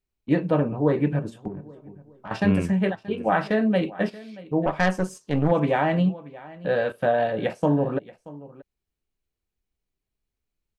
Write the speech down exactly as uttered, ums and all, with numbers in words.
يقدر ان هو يجيبها بسهوله، عشان امم تسهل عليه وعشان ما يبقاش هو حاسس ان هو بيعاني، آه، فيحصل له